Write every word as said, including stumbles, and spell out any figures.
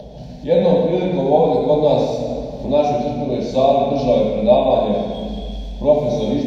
Jednom prilikom ovdje kod nas u našoj crkvenoj sali držao je predavanje profesor